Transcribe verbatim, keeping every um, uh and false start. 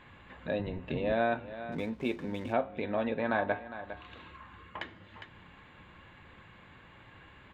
Đây, những cái uh, miếng thịt mình hấp thì nó như thế này đây.